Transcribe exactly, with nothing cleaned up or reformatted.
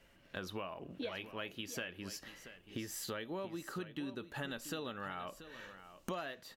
as well. Yeah. Like like he said, he's he's like, well, we could do the penicillin route, but